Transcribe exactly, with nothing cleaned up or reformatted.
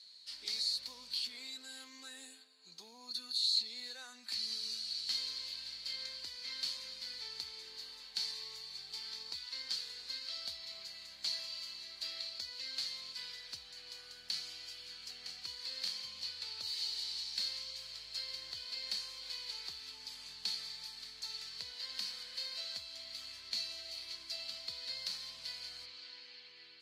이 спокійними будуть всі ранки.